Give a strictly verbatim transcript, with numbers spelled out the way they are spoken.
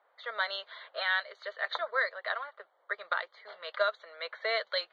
extra money, and it's just extra work. Like, I don't have to freaking buy two makeups and mix it. Like,